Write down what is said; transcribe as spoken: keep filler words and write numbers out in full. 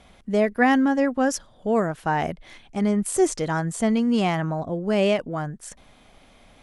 Their grandmother was horrified and insisted on sending the animal away at once.